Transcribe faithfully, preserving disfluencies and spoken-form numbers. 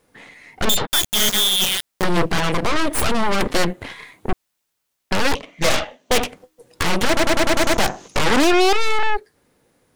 and you buy the boots and you want the right? Yeah. Like, I get it.